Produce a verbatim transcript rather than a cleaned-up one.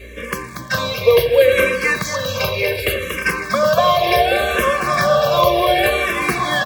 the way you see it, but I know